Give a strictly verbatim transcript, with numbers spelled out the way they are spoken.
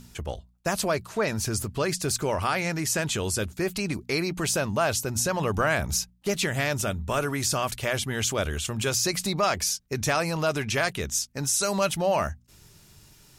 That's why Quince is the place to score high-end essentials at fifty to eighty percent less than similar brands. Get your hands on buttery soft cashmere sweaters from just sixty bucks, Italian leather jackets, and so much more.